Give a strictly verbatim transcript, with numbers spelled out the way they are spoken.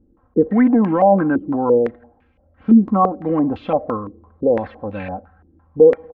If we do wrong in this world, He's not going to suffer loss for that. But